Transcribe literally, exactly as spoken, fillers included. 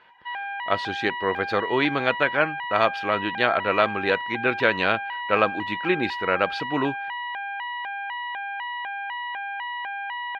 Associate Profesor Oi mengatakan tahap selanjutnya adalah melihat kinerjanya dalam uji klinis terhadap sepuluh